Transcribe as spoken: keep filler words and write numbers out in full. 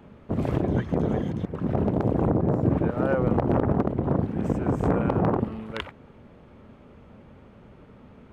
Yeah, well, this is um, like